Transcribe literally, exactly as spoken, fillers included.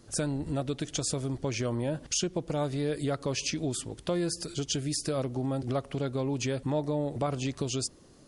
cen na dotychczasowym poziomie przy poprawie jakości usług. To jest rzeczywisty argument, dla którego ludzie mogą bardziej korzystać